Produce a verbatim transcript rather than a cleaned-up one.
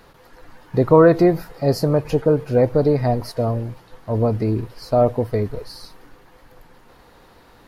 Decorative asymmetrical drapery hangs down over the sarcophagus.